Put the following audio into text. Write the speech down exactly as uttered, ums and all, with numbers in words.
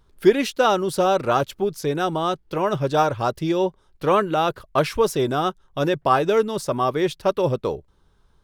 ફિરિશ્તા અનુસાર, રાજપૂત સેનામાં ત્રણ હજાર હાથીઓ, ત્રણ લાખ અશ્વસેના અને પાયદળનો સમાવેશ થતો હતો.